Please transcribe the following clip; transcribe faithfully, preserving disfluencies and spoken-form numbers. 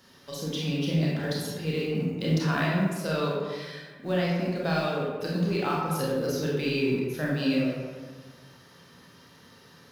Also changing and participating in time, so when I think about the complete opposite of this would be, for me, like